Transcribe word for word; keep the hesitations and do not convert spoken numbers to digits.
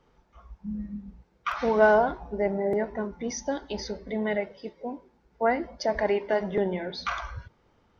Jugaba de mediocampista y su primer equipo fue Chacarita Juniors.